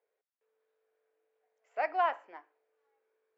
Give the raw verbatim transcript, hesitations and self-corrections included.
согласна